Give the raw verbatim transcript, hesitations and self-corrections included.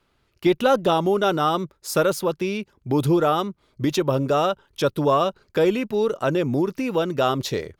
કેટલાક ગામોનાં નામ સરસ્વતી, બુધુરામ, બિચભંગા, ચતુઆ, કૈલીપુર અને મૂર્તિ વન ગામ છે.